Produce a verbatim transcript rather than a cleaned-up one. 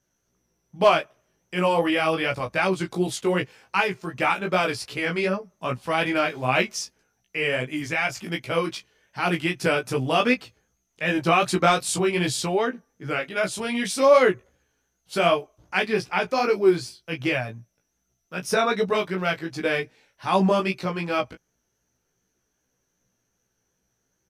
But in all reality, I thought that was a cool story. I had forgotten about his cameo on Friday Night Lights, and he's asking the coach how to get to, to Lubbock, and it talks about swinging his sword. He's like, you're not swinging your sword. So I just, I thought it was, again, that sound like a broken record today. Hal Mumme coming up.